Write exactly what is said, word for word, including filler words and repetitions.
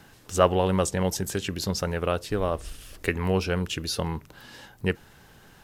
zavolali ma z nemocnice, či by som sa nevrátil a keď môžem, či by som ne...